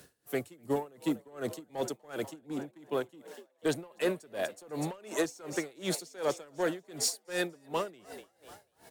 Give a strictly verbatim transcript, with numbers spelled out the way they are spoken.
and keep growing and keep growing and keep multiplying and keep meeting people and keep, there's no end to that. So the money is something, he used to say all the time, bro, you can spend money.